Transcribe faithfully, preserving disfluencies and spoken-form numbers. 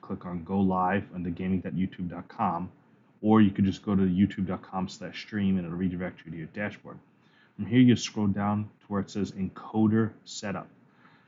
click on Go Live under gaming dot youtube dot com, or you could just go to youtube dot com slash stream and it'll redirect you to your dashboard. From here, you scroll down to where it says Encoder Setup.